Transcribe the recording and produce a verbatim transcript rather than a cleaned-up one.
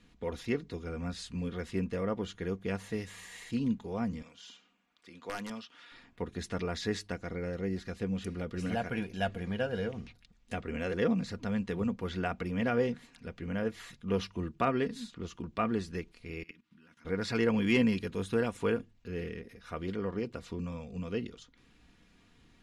por cierto, que además muy reciente ahora, pues creo que hace cinco años. Cinco años, porque esta es la sexta carrera de Reyes que hacemos, siempre la primera. La, pri- la primera de León. La primera de León, exactamente. Bueno, pues la primera vez, la primera vez los culpables, los culpables de que la carrera saliera muy bien y que todo esto era, fue eh, Javier Elorrieta, fue uno, uno de ellos.